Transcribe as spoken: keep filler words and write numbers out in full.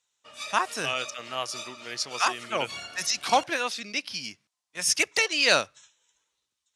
Warte. Alter, Nasenbluten, wenn ich sowas sehen würde. Der sieht komplett aus wie Niki. Was gibt denn hier?